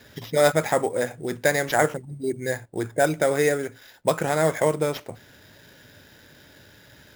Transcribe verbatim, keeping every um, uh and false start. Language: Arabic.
وهي فاتحة بُقّها، والتانية مش عارفة تمد ودنها، والتالتة وهي ب باكره أنا أوي الحوار ده يا اسطى.